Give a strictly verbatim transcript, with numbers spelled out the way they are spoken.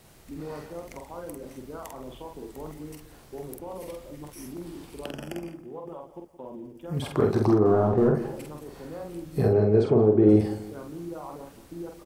لمواساة ضحايا الاعتداء على شاطئ بوندي ومطالبة المسؤولين الإسرائيليين بوضع خطة لإمكان just put the glue around here, and then this one will be